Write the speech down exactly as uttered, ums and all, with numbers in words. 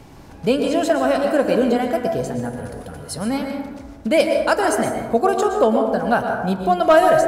電気自動車の場合はいくらかいるんじゃないかって計算になってるってことなんですよね。で、あとですね、ここでちょっと思ったのが、日本の場合はです